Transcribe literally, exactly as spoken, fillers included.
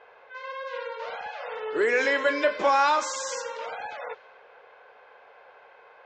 Reliving the past.